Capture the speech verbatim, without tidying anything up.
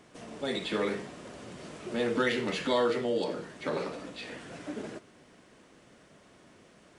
Thank you, Charlie. Man, it brings me my scars and my water. Charlie Hodge.